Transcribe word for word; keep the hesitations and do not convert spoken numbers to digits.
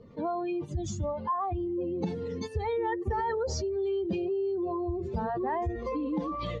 头一次说爱你，虽然在我心里你无法代替。